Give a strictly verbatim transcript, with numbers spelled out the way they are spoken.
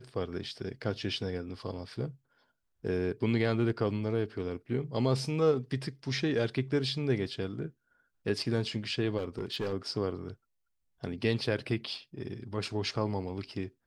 vardı işte kaç yaşına geldin falan filan. Ee, bunu genelde de kadınlara yapıyorlar biliyorum. Ama aslında bir tık bu şey erkekler için de geçerli. Eskiden çünkü şey vardı, şey algısı vardı. Hani genç erkek e, başıboş kalmamalı ki.